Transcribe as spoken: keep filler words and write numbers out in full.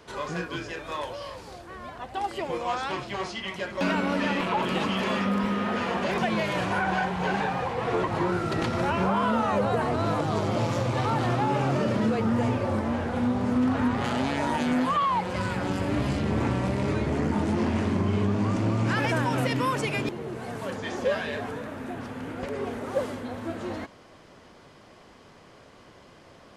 Dans cette deuxième manche. Attention, il faudra se méfier aussi du quatre-vingts.